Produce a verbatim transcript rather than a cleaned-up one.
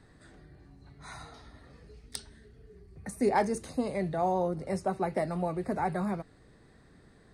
See, I just can't indulge in stuff like that no more because I don't have